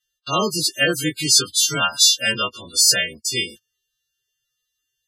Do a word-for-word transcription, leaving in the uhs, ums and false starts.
How did every piece of trash end up on the same tee?